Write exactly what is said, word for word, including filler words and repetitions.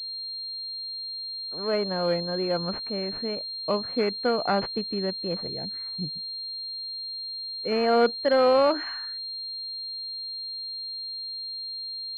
Bueno, bueno, digamos que ese objeto haz pipí de pie se llama. Eh, otro,